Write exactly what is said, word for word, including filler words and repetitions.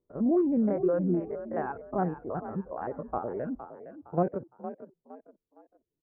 muihin medioihin liitetään fanituotantoa aika paljon.